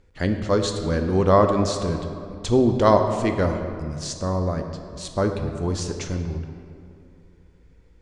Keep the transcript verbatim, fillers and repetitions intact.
came close to where Lord Arden stood, a tall, dark figure in the starlight, spoke in a voice that trembled.